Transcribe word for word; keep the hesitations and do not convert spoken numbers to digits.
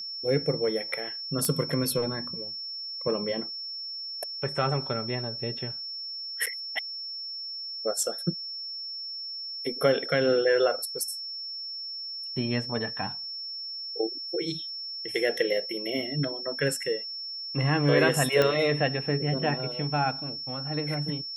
Voy a ir por Boyacá. No sé por qué me suena como colombiano. Pues todas son colombianas, de hecho. Pasa. ¿Y cuál, cuál era la respuesta? Sí, es Boyacá. Uy, y fíjate, le atiné, ¿eh? No, no crees que Déjame, me hubiera todavía salido esté esa, yo soy de allá, qué sonado. chimba, ¿cómo, cómo sales así?